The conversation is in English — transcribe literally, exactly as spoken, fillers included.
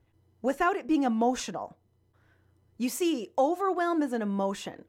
without it being emotional. You see, overwhelm is an emotion.